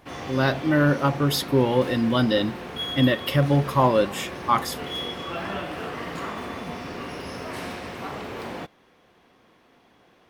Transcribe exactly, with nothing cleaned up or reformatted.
Latymer Upper School in London and at Keble College, Oxford.